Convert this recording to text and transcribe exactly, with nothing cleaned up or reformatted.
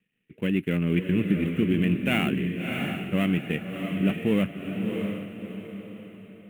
quelli che erano ritenuti disturbi mentali tramite la